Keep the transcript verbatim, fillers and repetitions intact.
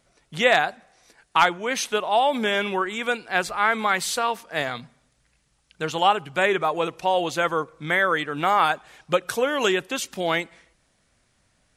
Yet, I wish that all men were even as I myself am. There's a lot of debate about whether Paul was ever married or not, but clearly at this point,